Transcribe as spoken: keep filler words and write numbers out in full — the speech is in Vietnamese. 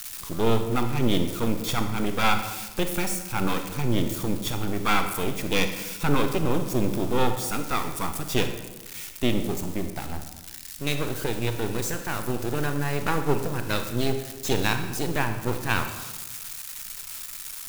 Thủ đô năm hai nghìn không trăm hai mươi ba, TechFest Hà Nội hai nghìn không trăm hai mươi ba với chủ đề Hà Nội kết nối vùng thủ đô sáng tạo và phát triển. Tin của phóng viên Tạ Lan. Ngày hội khởi nghiệp đổi mới sáng tạo vùng thủ đô năm nay bao gồm các hoạt động như triển lãm, diễn đàn, hội thảo,